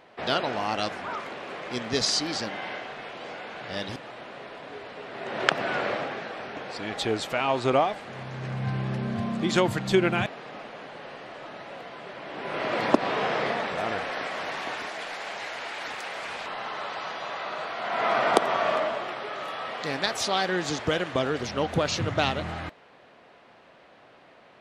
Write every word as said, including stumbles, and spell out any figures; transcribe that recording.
done a lot of in this season. And he Sanchez fouls it off. He's oh for two tonight. And that slider is his bread and butter. There's no question about it.